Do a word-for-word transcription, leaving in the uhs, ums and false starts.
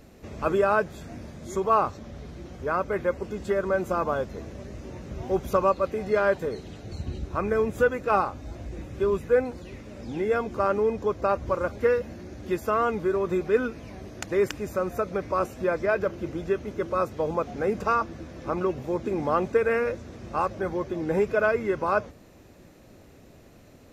अभी आज सुबह यहाँ पे डिप्टी चेयरमैन साहब आए थे, उप सभापति जी आए थे। हमने उनसे भी कहा कि उस दिन नियम कानून को ताक पर रख के किसान विरोधी बिल देश की संसद में पास किया गया, जबकि बीजेपी के पास बहुमत नहीं था। हम लोग वोटिंग मांगते रहे, आपने वोटिंग नहीं कराई। ये बात